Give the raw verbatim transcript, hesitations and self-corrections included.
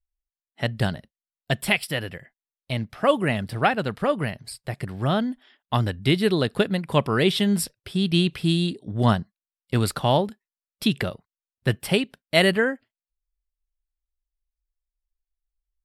had done it. A text editor and programmed to write other programs that could run on the Digital Equipment Corporation's P D P one. It was called TECO, the Tape Editor